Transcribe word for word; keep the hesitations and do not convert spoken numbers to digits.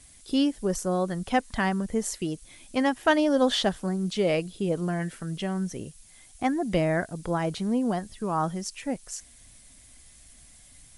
Keith whistled and kept time with his feet in a funny little shuffling jig he had learned from Jonesy, and the bear obligingly went through all his tricks.